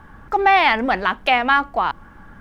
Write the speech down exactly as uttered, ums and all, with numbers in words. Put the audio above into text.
ก็แม่เหมือนรักแกมากกว่า